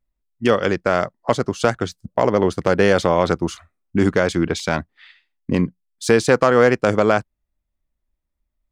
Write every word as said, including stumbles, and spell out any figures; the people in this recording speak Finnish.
Joo, eli tämä asetus sähköisistä palveluista tai D S A-asetus lyhykäisyydessään, niin se, se tarjoaa erittäin hyvän lähtökohdan